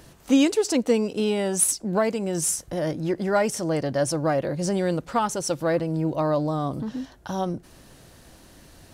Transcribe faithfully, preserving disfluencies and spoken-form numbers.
The interesting thing is writing is, uh, you're, you're isolated as a writer, because when you're in the process of writing, you are alone. Mm-hmm. um,